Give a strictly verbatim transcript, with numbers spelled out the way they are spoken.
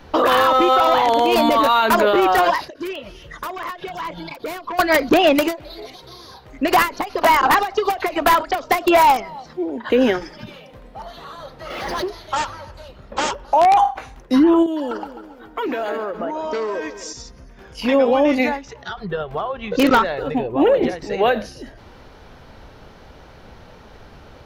I'll beat your ass again, nigga. I will beat your ass again. I will have your ass in that damn corner again, nigga. Nigga, I take a bow. How about you go take a bow with your stanky ass? Damn. Uh, uh, oh, you. I'm done. What? You, nigga, what did you? Jack say? I'm done. Why would you say that, nigga? Why would Jack say what? that?